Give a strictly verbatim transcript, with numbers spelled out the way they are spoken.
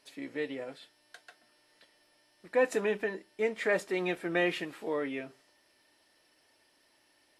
few videos. We've got some inf- interesting information for you.